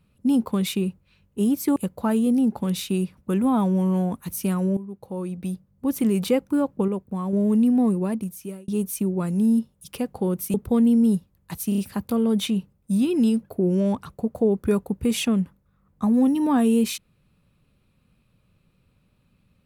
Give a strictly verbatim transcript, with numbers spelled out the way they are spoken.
ní nǹkan ṣe, èyí tí ó ẹ̀kọ́ ayé ní nǹkan ṣe pẹ̀lú àwòrán àti àwọn orúkọ ibi. Bó tilẹ̀ jẹ́ pé ọ̀pọ̀lọpọ̀ àwọn onímọ̀ ìwádìí ti ayé ti wà ní ìkẹ́kọ̀ọ́ ti toponymy àti cartology, yìí ní kò wọn àkókò preoccupation. Àwọn onímọ̀ ayé